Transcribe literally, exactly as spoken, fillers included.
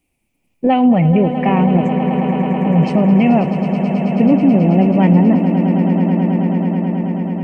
เราเหมือนอยู่กลางแบบหมู่ชนที่แบบเป็นลูกหมูอะไรประมาณนั้นอ่ะ